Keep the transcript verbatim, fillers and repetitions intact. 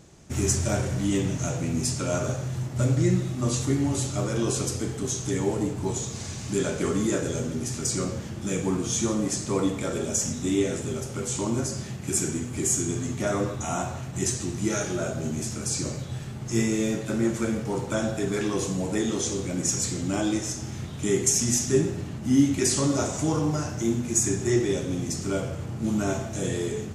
estar bien administrada. También nos fuimos a ver los aspectos teóricos de la teoría de la administración, la evolución histórica de las ideas de las personas que se, que se dedicaron a estudiar la administración. Eh, también fue importante ver los modelos organizacionales que existen y que son la forma en que se debe administrar una, eh,